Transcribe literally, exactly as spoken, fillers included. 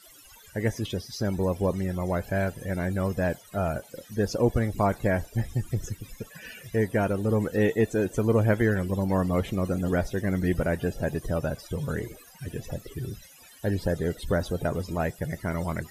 I guess it's just a symbol of what me and my wife have, and I know that uh, this opening podcast, it got a little, it, it's a, it's a little heavier and a little more emotional than the rest are going to be. But I just had to tell that story. I just had to, I just had to express what that was like, and I kind of want to